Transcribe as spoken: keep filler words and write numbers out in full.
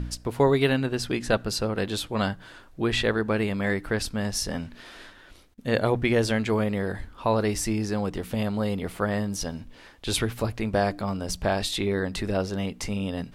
Before we get into this week's episode, I just want to wish everybody a Merry Christmas, and I hope you guys are enjoying your holiday season with your family and your friends, and just reflecting back on this past year in two thousand eighteen, and